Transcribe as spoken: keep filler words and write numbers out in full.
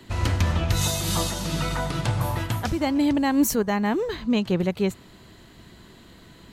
අපි දැන් එහෙමනම් සූදානම් මේ කෙවිල කේස්